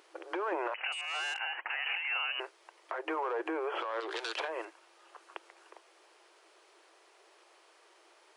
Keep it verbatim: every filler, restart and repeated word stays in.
doing nothing. I do what I do, so I entertain.